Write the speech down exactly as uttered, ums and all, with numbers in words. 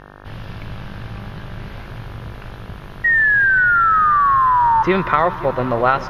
It's even powerful than the last